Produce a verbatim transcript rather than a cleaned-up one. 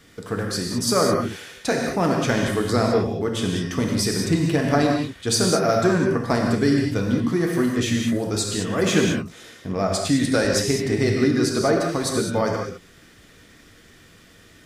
the critics even so. Take climate change, for example, which in the twenty seventeen campaign, Jacinda Ardern proclaimed to be the nuclear-free issue for this generation. In last Tuesday's head-to-head leaders debate hosted by the